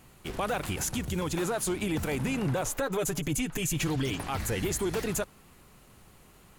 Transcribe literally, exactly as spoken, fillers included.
Подарки, скидки на утилизацию или трейд-ин до ста двадцати пяти тысяч рублей. Акция действует до тридцатого.